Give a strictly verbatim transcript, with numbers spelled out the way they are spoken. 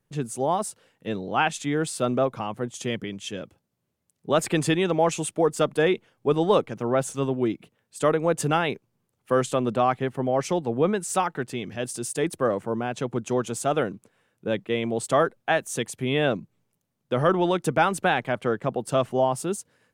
Washington's loss in last year's Sun Belt Conference Championship. Let's continue the Marshall Sports Update with a look at the rest of the week, starting with tonight. First on the docket for Marshall, the women's soccer team heads to Statesboro for a matchup with Georgia Southern. That game will start at six p.m. The Herd will look to bounce back after a couple tough losses.